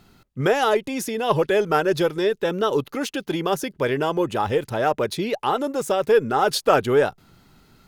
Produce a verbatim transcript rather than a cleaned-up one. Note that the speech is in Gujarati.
મેં આઈ ટી સીના હોટેલ મેનેજરને તેમના ઉત્કૃષ્ટ ત્રિમાસિક પરિણામો જાહેર થયા પછી આનંદ સાથે નાચતા જોયા.